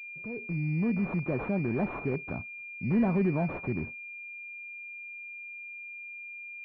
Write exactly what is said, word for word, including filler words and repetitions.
C'était une modification de l'assiette, ni la redevance télé.